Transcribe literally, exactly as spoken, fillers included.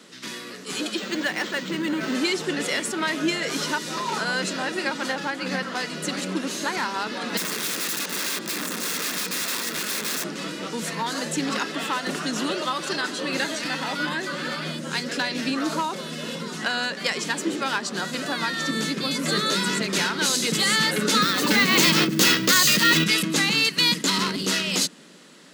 Ich, ich bin erst seit zehn Minuten hier, ich bin das erste Mal hier. Ich habe äh, schon häufiger von der Party gehört, weil die ziemlich coole Flyer haben. Und wo Frauen mit ziemlich abgefahrenen Frisuren drauf sind, habe ich mir gedacht, ich mache auch mal einen kleinen Bienenkorb. Äh, ja, ich lasse mich überraschen. Auf jeden Fall mag ich die Musik und sie sehr, sehr gerne. Und jetzt